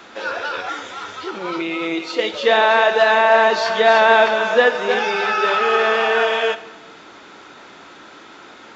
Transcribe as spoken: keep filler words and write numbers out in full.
می چکد اشکم ز دیده